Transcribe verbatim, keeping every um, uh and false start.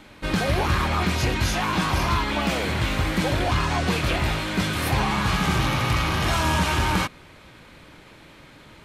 Why don't you try to hurt me? Why don't we get